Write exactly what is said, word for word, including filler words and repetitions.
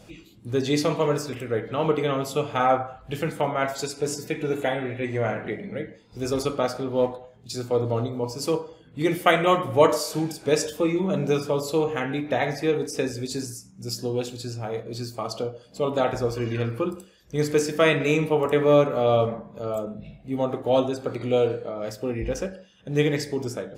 The JSON format is selected right now, but you can also have different formats which are specific to the kind of data you're annotating, right? So there's also Pascal Walk, which is for the bounding boxes. So you can find out what suits best for you, and there's also handy tags here which says which is the slowest, which is high, which is faster. So all that is also really helpful. You can specify a name for whatever uh, uh, you want to call this particular uh, exported data set, and they can export this item.